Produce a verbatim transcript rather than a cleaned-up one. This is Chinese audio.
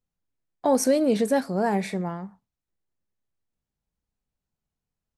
哦，所以你是在荷兰是吗？